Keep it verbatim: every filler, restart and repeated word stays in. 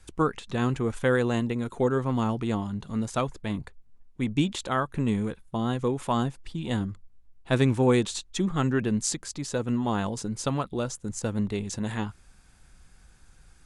spurt down to a ferry landing a quarter of a mile beyond, on the south bank. We beached our canoe at five oh five p m, having voyaged two hundred sixty-seven miles in somewhat less than seven days and a half.